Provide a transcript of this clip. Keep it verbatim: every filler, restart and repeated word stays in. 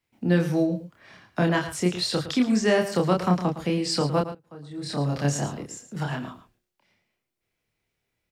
ne vaut un article sur qui vous êtes, sur votre entreprise, sur votre produit ou sur votre service. Vraiment.